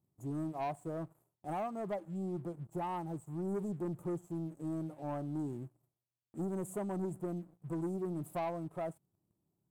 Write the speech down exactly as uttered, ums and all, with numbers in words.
June also. And I don't know about you, but John has really been pushing in on me, even as someone who's been believing and following Christ